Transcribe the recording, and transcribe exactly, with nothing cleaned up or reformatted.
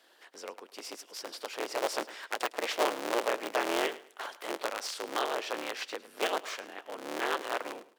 z roku tisíc osemsto šesťdesiatosem. A tak prišlo nové vydanie, a tento raz sú malé ženy ešte vylepšené o nádhernú